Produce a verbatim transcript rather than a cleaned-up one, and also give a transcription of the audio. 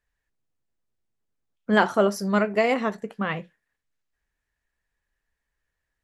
لا خلاص، المرة الجاية هاخدك معايا.